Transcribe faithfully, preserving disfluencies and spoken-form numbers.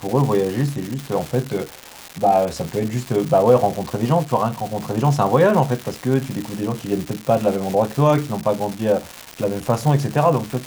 Pour eux, voyager, c'est juste, en fait, euh, bah, ça peut être juste, euh, bah ouais, rencontrer des gens. Tu vois, rien que rencontrer des gens, c'est un voyage, en fait, parce que tu découvres des gens qui viennent peut-être pas de la même endroit que toi, qui n'ont pas grandi euh, de la même façon, et cetera. Donc, toi,